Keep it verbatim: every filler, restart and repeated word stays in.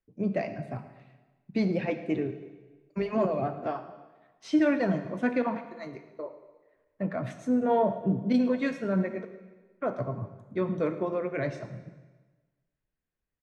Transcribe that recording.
みたいなさ、瓶に入ってる飲み物があった。シードルじゃないの、お酒は入ってないんだけど、なんか普通のリンゴジュースなんだけど、いくらだったかな、よんドル、ごドルぐらいしたもんね。